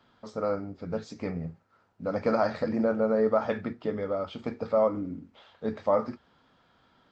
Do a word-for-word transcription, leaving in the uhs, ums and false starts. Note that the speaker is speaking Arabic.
مثلا في درس كيمياء. ده انا كده هيخلينا ان انا ايه بقى احب الكيمياء بقى، اشوف التفاعل التفاعلات